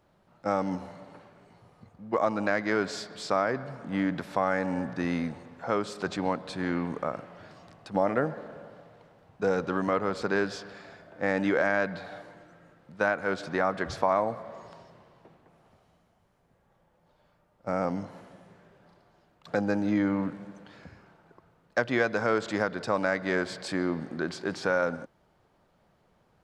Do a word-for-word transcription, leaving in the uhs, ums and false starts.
Um, on the Nagios side, you define the host that you want to uh, to monitor, the, the remote host that is, and you add that host to the objects file. Um, and then you, after you add the host, you have to tell Nagios to, it's, it's a,